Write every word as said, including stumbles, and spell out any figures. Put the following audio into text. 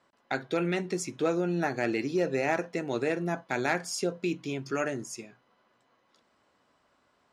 Actualmente situado en la Galería de Arte Moderna Palazzo Pitti en Florencia.